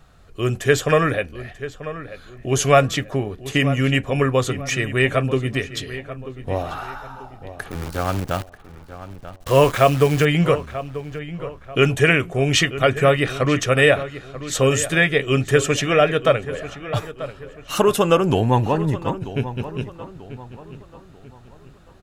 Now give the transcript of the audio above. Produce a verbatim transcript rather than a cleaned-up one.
은퇴 선언을 했네. 은퇴 선언을 했네. 우승한 직후 팀 유니폼을 벗은 최고의 감독이 됐지. 와, 굉장합니다. 더 감동적인 건 은퇴를 공식 발표하기 하루 전에야 선수들에게 은퇴 소식을 알렸다는 거야. 하루 전날은 너무한 거 아닙니까?